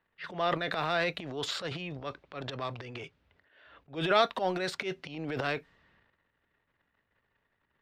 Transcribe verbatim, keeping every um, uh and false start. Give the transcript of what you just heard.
नीतीश कुमार ने कहा है कि वो सही वक्त पर जवाब देंगे। गुजरात कांग्रेस के तीन विधायक